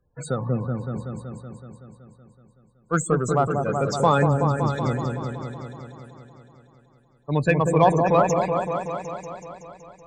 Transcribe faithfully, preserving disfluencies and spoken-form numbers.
So, first service lap, that's fine. That's fine. I'm going to take my foot off the clutch.